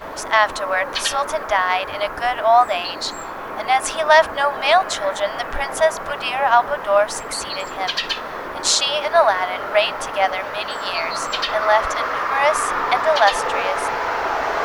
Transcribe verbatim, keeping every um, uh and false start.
Afterward, the Sultan died in a good old age, and as he left no male children, the Princess Buddir al-Buddoor succeeded him, and she and Aladdin reigned together many years and left a numerous and illustrious